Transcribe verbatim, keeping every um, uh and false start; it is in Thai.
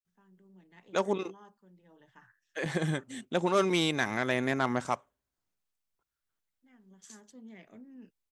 ฟังดูเหมือนนะเอกแล้วคุณ จะรอดคนเดียวเลยค่ะ แล้วคุณอ้นมีหนังอะไรแนะนำไหมครับหนังราคาส่วนใหญ่อ้น